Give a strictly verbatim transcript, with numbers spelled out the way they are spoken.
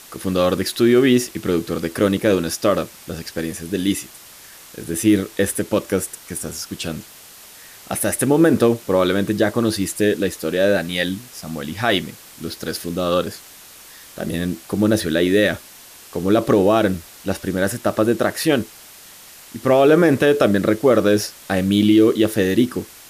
cofundador de Estudio Biz y productor de Crónica de una Startup, las experiencias de Licit, es decir, este podcast que estás escuchando. Hasta este momento, probablemente ya conociste la historia de Daniel, Samuel y Jaime, los tres fundadores. También cómo nació la idea, cómo la probaron, las primeras etapas de tracción. Y probablemente también recuerdes a Emilio y a Federico,